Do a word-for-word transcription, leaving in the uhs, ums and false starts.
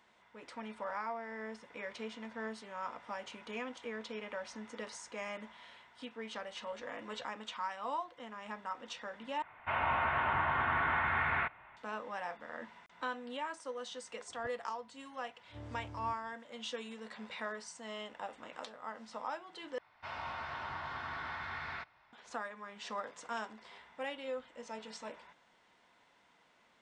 Wait twenty-four hours. If irritation occurs, do not apply to damaged, irritated, or sensitive skin. Keep reach out of children, which I'm a child and I have not matured yet. But whatever. Um, yeah, so let's just get started. I'll do like my arm and show you the comparison of my other arm. So I will do this. Sorry, I'm wearing shorts. Um, what I do is I just like